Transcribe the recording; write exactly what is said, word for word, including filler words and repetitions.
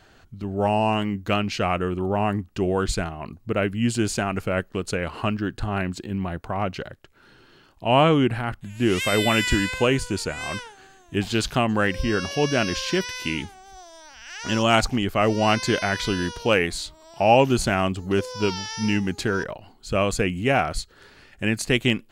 the wrong gunshot or the wrong door sound, but I've used this sound effect, let's say a hundred times in my project. All I would have to do if I wanted to replace the sound is just come right here and hold down the shift key, and it'll ask me if I want to actually replace all the sounds with the new material. So I'll say yes, and it's taken